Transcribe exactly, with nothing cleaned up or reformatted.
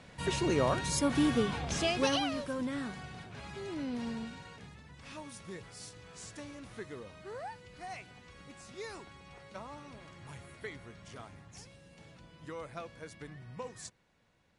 Officially ours. So, Bibi, sure where will you go now? Hmm. How's this? Stay in Figaro. Huh? Hey, it's you! Ah, my favorite giants. Your help has been most